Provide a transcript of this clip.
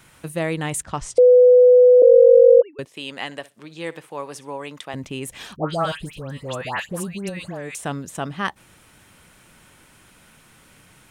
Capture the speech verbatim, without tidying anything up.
a very nice costume theme, and the year before was Roaring Twenties. A lot of people enjoy that. So we do encourage some some hat